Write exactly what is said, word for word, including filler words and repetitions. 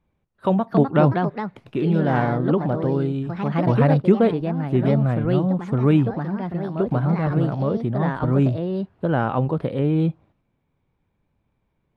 Không bắt Không buộc bắt đâu. buộc đâu. Kiểu như là lúc mà tôi hồi hai năm trước đấy, thì game này nó free. Lúc mà hắn ra phiên bản mới thì nó free. Tức là ông có thể